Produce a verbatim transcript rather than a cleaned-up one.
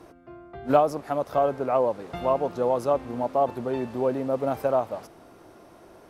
لازم حمد خالد العوضي ضابط جوازات بمطار دبي الدولي مبنى ثلاثة.